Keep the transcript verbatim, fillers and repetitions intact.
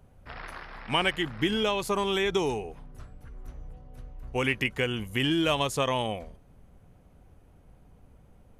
మనకి బిల్ అవసరం లేదు, పొలిటికల్ విల్ అవసరం.